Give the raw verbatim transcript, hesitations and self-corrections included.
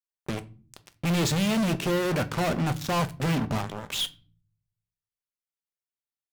In his hand he carried a carton of soft drink bottles.